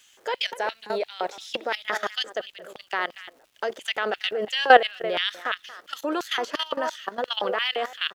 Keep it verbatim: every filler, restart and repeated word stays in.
ก็เดี๋ยวจะมีเอ่อที่คิดไว้นะคะก็จะมีเป็นโครงการเอ่อกิจกรรมแบบแอดเวนเจอร์อะไรแบบเนี้ยค่ะถ้าคุณลูกค้าชอบนะคะมาลองได้เลยค่ะ